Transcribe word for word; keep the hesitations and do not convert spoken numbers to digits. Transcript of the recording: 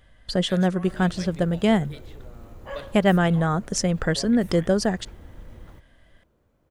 I shall never be conscious of them again. Yet am I not the same person that did those actions?